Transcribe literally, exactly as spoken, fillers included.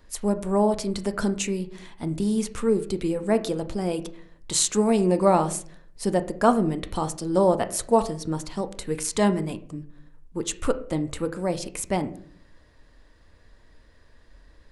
were brought into the country, and these proved to be a regular plague, destroying the grass, so that the government passed a law that squatters must help to exterminate them, which put them to a great expense.